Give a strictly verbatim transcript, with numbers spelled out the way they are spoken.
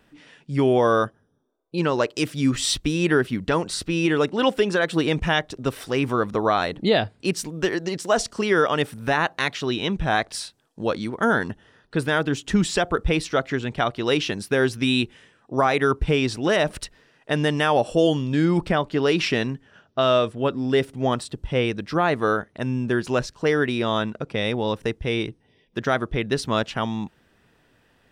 your, you know, like if you speed or if you don't speed, or like little things that actually impact the flavor of the ride. Yeah. It's it's less clear on if that actually impacts what you earn, because now there's two separate pay structures and calculations. There's the rider pays Lyft, and then now a whole new calculation of what Lyft wants to pay the driver, and there's less clarity on, okay, well, if they pay, the driver paid this much, how